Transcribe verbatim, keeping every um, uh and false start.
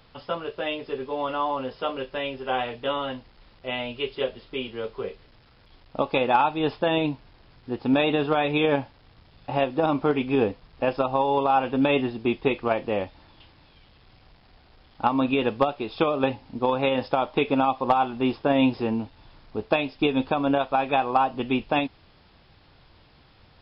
some of the things that are going on and some of the things that I have done and get you up to speed real quick. Okay, the obvious thing, the tomatoes right here have done pretty good. That's a whole lot of tomatoes to be picked right there. I'm going to get a bucket shortly and go ahead and start picking off a lot of these things, and with Thanksgiving coming up, I got a lot to be thankful.